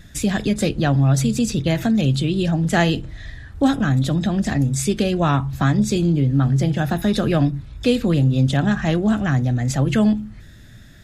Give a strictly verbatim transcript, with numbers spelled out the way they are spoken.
此刻一直由俄羅斯支持嘅分離主義控制。烏克蘭總統澤連斯基話，反戰聯盟正在發揮作用，幾乎仍然掌握喺烏克蘭人民手中。